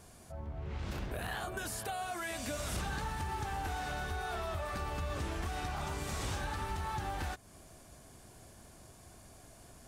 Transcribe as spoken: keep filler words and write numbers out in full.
And the story goes